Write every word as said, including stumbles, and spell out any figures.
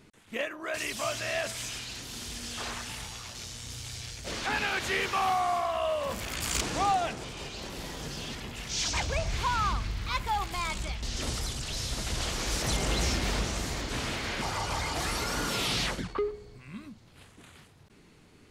Get ready for this! Energy ball! Run! Recall! Echo magic! Hmm?